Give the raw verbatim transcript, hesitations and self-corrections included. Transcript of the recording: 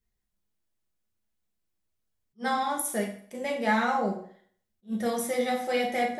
Nossa, que legal! Então você já foi até